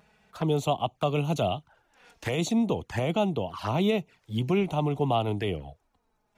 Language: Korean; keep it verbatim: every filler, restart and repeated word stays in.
하면서 압박을 하자 대신도 대간도 아예 입을 다물고 마는데요.